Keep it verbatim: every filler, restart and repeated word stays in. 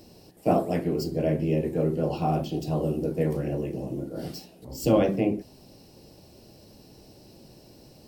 felt like it was a good idea to go to Bill Hodge and tell them that they were an illegal immigrant. So I think